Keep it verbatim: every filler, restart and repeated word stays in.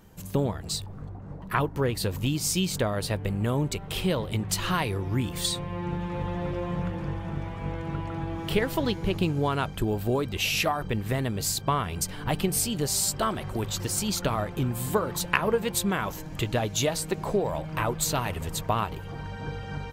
thorns. Outbreaks of these sea stars have been known to kill entire reefs. Carefully picking one up to avoid the sharp and venomous spines, I can see the stomach which the sea star inverts out of its mouth to digest the coral outside of its body.